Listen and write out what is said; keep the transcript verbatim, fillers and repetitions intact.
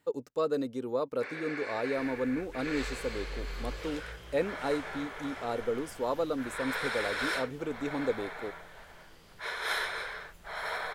ಉತ್ಪಾದನೆಗಿರುವ ಪ್ರತಿಯೊಂದು ಆಯಾಮವನ್ನೂ ಅನ್ವೇಷಿಸಬೇಕು ಮತ್ತು ಎನ್ಐಪಿಇಆರ್ ಗಳು ಸ್ವಾವಲಂಬಿ ಸಂಸ್ಥೆಗಳಾಗಿ ಅಭಿವೃದ್ಧಿ ಹೊಂದಬೇಕು.